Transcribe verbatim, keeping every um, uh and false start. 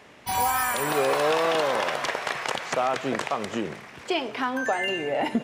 哇！哎呦，杀菌抗菌，健康管理员。